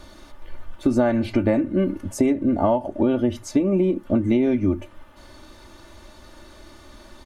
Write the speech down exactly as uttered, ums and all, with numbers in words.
Zu seinen Studenten zählten auch Ulrich Zwingli und Leo Jud.